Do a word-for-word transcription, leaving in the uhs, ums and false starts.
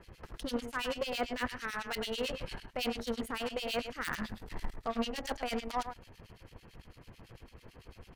king size bed นะคะวันนี้เป็น king size bed ค่ะตรงนี้ก็จะเป็นโต๊ะ